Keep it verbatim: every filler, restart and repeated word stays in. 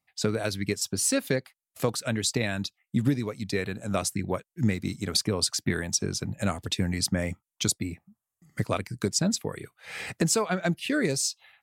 so that as we get specific, folks understand you really what you did and, and thusly what maybe, you know, skills, experiences, and, and opportunities may just be, make a lot of good sense for you. And so I'm, I'm curious,